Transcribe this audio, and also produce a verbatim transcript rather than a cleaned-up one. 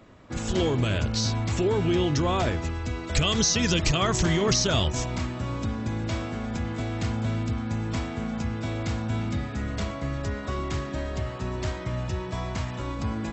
floor mats, four-wheel drive. Come see the car for yourself.